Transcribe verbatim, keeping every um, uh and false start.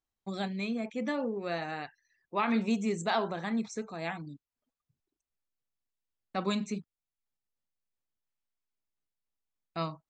مغنية كده و... واعمل فيديوز بقى وبغني بثقة يعني. طب وانتي؟ اه.